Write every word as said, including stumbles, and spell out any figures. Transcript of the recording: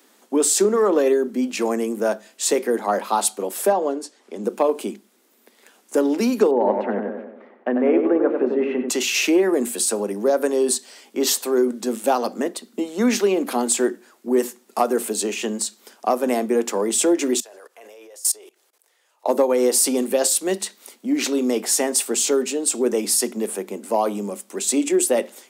will sooner or later be joining the Sacred Heart Hospital felons in the pokey. The legal alternative, enabling a physician to share in facility revenues, is through development, usually in concert with other physicians, of an ambulatory surgery center, an A S C. Although A S C investment usually makes sense for surgeons with a significant volume of procedures that